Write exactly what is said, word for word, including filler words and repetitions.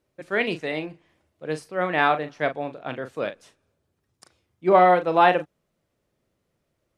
good for anything, but is thrown out and trampled underfoot. You are the light of